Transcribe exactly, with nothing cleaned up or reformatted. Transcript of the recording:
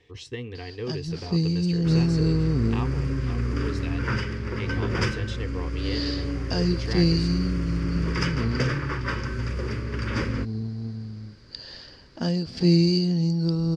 First thing that I noticed about the Mister Obsessive album cover was that it caught my attention, it brought me in, and then the track is... Are you feeling good?